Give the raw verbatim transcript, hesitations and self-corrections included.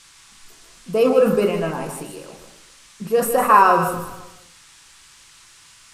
they would have been in an I C U just to have